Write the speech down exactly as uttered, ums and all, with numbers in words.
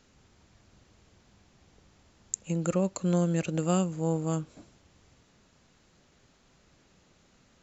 игрок номер два вова